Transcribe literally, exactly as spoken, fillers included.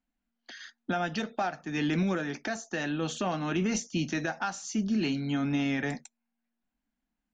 La maggior parte delle mura del castello sono rivestite da assi di legno nere.